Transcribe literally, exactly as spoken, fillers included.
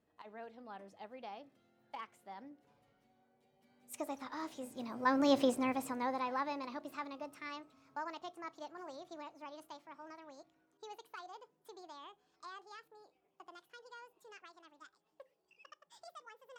I wrote him letters every day, faxed them. It's because I thought, oh, if he's, you know, lonely, if he's nervous, he'll know that I love him, and I hope he's having a good time. Well, when I picked him up, he didn't want to leave. He was ready to stay for a whole nother week. He was excited to be there, and he asked me, but the next time he goes, to not write him every day. He said once is enough.